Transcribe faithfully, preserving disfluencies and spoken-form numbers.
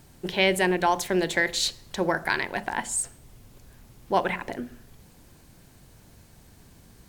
kids and adults from the church to work on it with us, what would happen?